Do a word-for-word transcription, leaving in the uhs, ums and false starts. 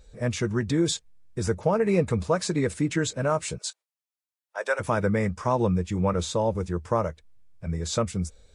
and should reduce, is the quantity and complexity of features and options. Identify the main problem that you want to solve with your product, and the assumptions